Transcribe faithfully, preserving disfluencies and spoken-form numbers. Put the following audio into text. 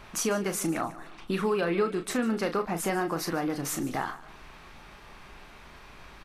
지연됐으며 이후 연료 누출 문제도 발생한 것으로 알려졌습니다.